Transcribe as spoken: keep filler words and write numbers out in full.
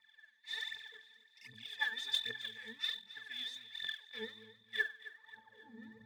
Inwiefern ist es denn gewesen? Ähm,